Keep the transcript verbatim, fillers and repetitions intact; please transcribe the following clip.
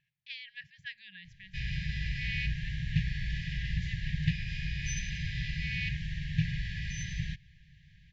And my first time going to experience